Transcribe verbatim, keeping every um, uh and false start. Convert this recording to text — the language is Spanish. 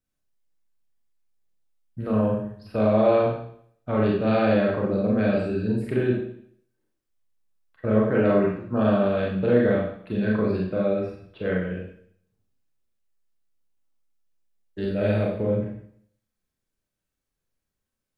No, estaba ahorita eh, acordándome de Assassin's Creed. Creo que la última entrega tiene cositas chéveres. Y la de Japón.